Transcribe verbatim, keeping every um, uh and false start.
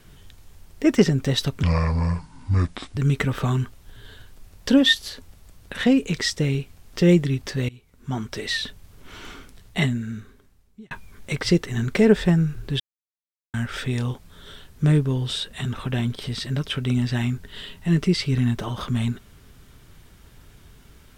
Dit is een test op nou, met de microfoon. Trust G X T tweehonderdtweeëndertig Mantis. En ja, ik zit in een caravan, dus er veel meubels en gordijntjes en dat soort dingen zijn. En het is hier in het algemeen